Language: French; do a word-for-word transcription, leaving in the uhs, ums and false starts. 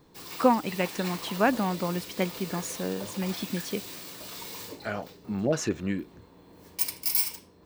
Quand exactement, tu vois, dans dans l'hospitalité, dans ce ce magnifique métier? Alors, moi, c'est venu